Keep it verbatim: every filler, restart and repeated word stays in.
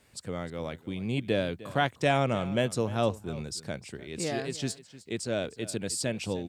come out and go like, we need to crack down on mental health in this country. It's yeah. just, it's just it's a it's an essential